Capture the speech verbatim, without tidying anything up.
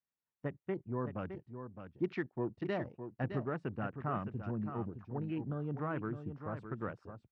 that fit your that budget. Fit your budget. Get your quote today, your quote today at Progressive dot com to join the over twenty-eight million drivers who trust Progressive.